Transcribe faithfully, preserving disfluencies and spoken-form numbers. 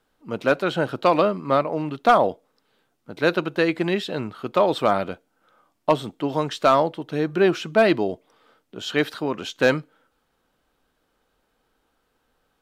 met letters en getallen, maar om de taal, met letterbetekenis en getalswaarde, als een toegangstaal tot de Hebreeuwse Bijbel, de schrift geworden stem